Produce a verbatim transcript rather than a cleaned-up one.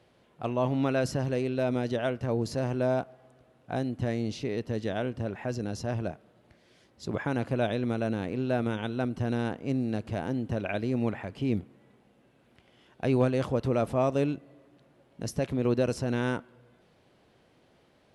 اللهم لا سهل إلا ما جعلته سهلا أنت إن شئت جعلت الحزن سهلا. سبحانك لا علم لنا إلا ما علمتنا إنك أنت العليم الحكيم. أيها الإخوة الأفاضل، نستكمل درسنا